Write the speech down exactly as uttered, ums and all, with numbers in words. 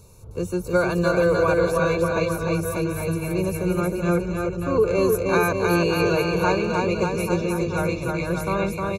This is for another water sign, Pisces, Venus in the North Node, who is at a, like, having to make a decision regarding their sign.